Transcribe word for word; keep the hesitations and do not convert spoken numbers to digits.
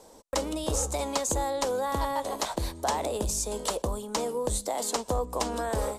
Aprendiste ni a saludar. Parece que hoy me gustas un poco más.